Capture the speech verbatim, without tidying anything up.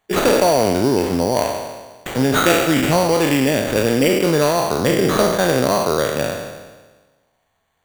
Just to follow the rules and the law. And then step three, tell them what to do next, as in make them an offer. Make them some kind of an offer right now.